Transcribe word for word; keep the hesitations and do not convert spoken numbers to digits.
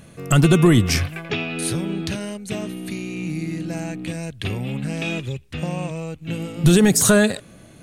Under the Bridge. Deuxième extrait,